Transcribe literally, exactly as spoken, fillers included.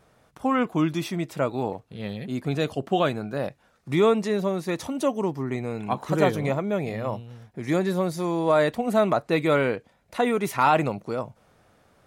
폴 골드슈미트라고 예. 이 굉장히 거포가 있는데 류현진 선수의 천적으로 불리는 아, 타자 중에 한 명이에요. 음. 류현진 선수와의 통산 맞대결 타율이 사 할이 넘고요.